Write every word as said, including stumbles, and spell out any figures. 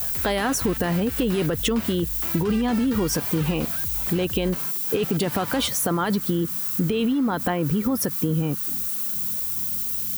कयास होता है कि ये बच्चों की गुड़ियां भी हो सकती हैं, लेकिन एक जफाकश समाज की देवी माताएं भी हो सकती हैं।